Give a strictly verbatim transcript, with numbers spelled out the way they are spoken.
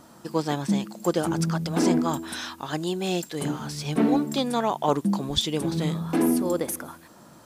でございません。ここでは扱ってませんが、アニメイトや専門店ならあるかもしれません。そうですか。